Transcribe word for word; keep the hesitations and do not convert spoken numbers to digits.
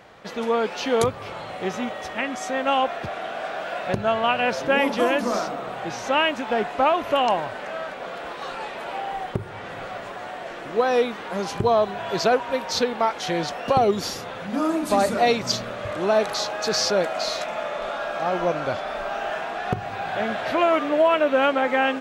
Is the word Chuck. Is he tensing up in the latter stages? The signs that they both are. Wayne has won his opening two matches, both by eight legs to six. I wonder. Including one of them again.